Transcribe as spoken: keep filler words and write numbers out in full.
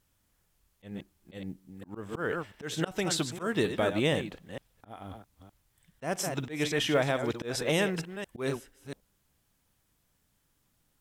and and revert. There's nothing subverted by the end. That's the biggest issue I have with this, and with